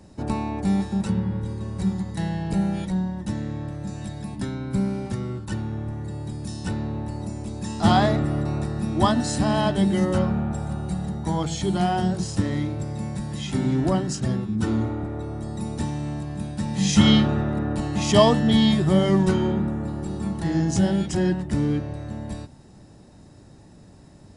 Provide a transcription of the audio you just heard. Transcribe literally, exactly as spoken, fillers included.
I once had a girl, or should I say, she once had me. She showed me her room, isn't it good?